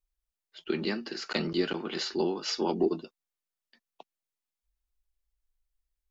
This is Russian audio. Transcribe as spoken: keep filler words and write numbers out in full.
Студенты скандировали слово «свобода».